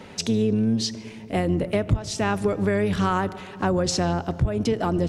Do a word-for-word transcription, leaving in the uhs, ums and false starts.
schemes, and the airport staff worked very hard. I was uh, appointed on the